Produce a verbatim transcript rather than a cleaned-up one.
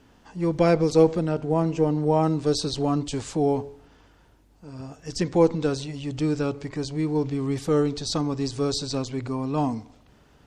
Your Bible's open at First John one, verses one to four. Uh, it's important as you, you do that because we will be referring to some of these verses as we go along.